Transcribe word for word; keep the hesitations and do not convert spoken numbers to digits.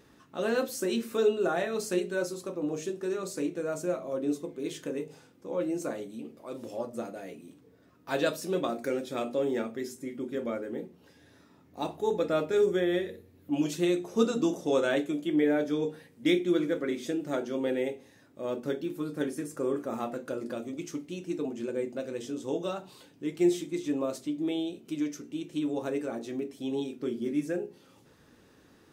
अगर आप सही फिल्म लाए और सही तरह से उसका प्रमोशन करें और सही तरह से ऑडियंस को पेश करें तो ऑडियंस आएगी और बहुत ज़्यादा आएगी। आज आपसे मैं बात करना चाहता हूँ यहाँ पे स्त्री टू के बारे में। आपको बताते हुए मुझे खुद दुख हो रहा है क्योंकि मेरा जो डे ट्वेल्व का प्रेडिक्शन था, जो मैंने थर्टी फोर से थर्टी सिक्स करोड़ कहा था कल का, क्योंकि छुट्टी थी तो मुझे लगा इतना कलेक्शंस होगा, लेकिन श्री कृष्ण जन्माष्टमी की जो छुट्टी थी वो हर एक राज्य में थी नहीं। एक तो ये रीज़न,